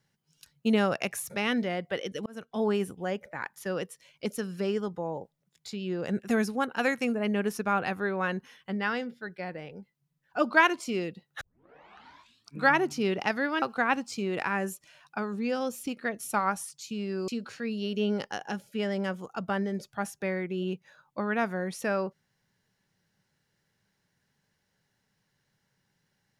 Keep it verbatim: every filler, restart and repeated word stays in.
you know, expanded, but it, it wasn't always like that. So it's, it's available to you. And there was one other thing that I noticed about everyone, and now I'm forgetting. Oh, gratitude. Gratitude. Everyone felt gratitude as a real secret sauce to, to creating a, a feeling of abundance, prosperity, or whatever. So